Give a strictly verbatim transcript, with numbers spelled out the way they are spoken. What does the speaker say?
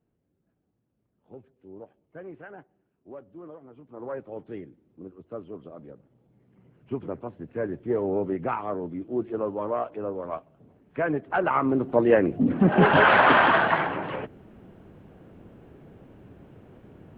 خفت ورحت ثاني سنه ودونا رحنا شفنا الوايت اوتيل من الاستاذ جورج ابيض. شفنا الفصل الثالث فيها وهو بيجعر وبيقول الى الوراء الى الوراء. كانت ألعن من الطلياني.